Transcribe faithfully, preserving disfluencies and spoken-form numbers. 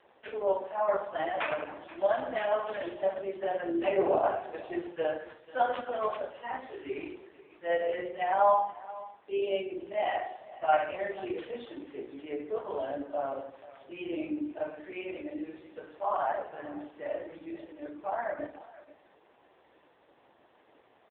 Power plant of one thousand seventy-seven megawatts, which is the sun cell capacity that is now being met by energy efficiency, the equivalent of needing, of creating a new supply, but instead reducing the requirements.